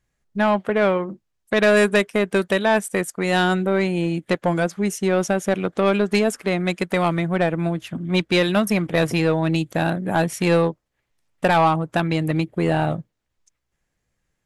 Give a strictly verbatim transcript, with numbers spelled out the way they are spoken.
No, pero, pero desde que tú te la estés cuidando y te pongas juiciosa a hacerlo todos los días, créeme que te va a mejorar mucho. Mi piel no siempre ha sido bonita, ha sido trabajo también de mi cuidado.